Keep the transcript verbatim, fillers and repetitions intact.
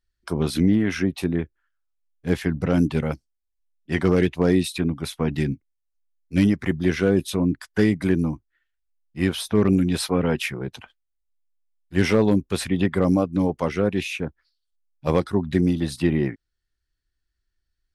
возьми, жители Эфельбрандера, и говорит воистину господин. Ныне приближается он к Тейглину и в сторону не сворачивает. Лежал он посреди громадного пожарища, а вокруг дымились деревья.